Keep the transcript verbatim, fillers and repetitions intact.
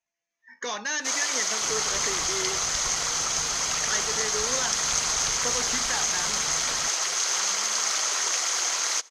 ก่อนหน้านี้ก็เห็นทำตัวปกติดีใครจะไปรู้ล่ะก็ต้องคิดแบบนั้น